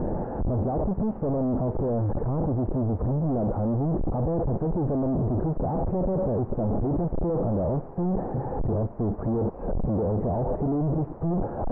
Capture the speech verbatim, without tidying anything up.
Man glaubt es nicht, wenn man auf der Karte sich dieses Riesenland ansieht, aber tatsächlich, wenn man die Küste abklettert, da ist Sankt Petersburg an der Ostsee. Die Ostsee friert in der Ecke auch gelegentlich zu.